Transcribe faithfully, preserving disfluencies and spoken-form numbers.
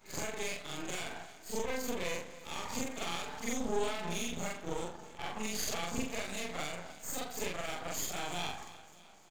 घर के अंदर सुबह सुबह आखिरकार क्यों हुआ नील भट्ट को अपनी शादी करने पर सबसे बड़ा पछतावा।